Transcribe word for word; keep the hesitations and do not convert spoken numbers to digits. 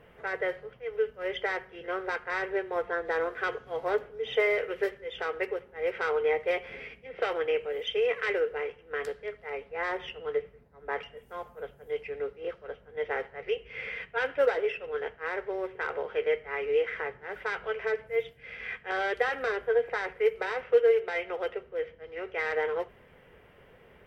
بعد از ظهر امروز بارش در گیلان و غرب مازندران هم آغاز میشه. روز سه‌شنبه گستره فعالیت این سامانه بارشی علاوه بر این مناطق در یزد، شمال سیستان، بلوچستان، خراسان جنوبی، خراسان رضوی و همینطور برای شمال غرب و سواحل دریای خزر فعال هستش. در مناطق سرسه برف رو داریم برای نقاط کوهستانی و گردنه‌ها